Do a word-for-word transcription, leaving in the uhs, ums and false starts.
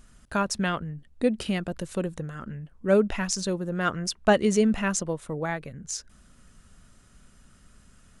Kotz Mountain. Good camp at the foot of the mountain. Road passes over the mountains, but is impassable for wagons.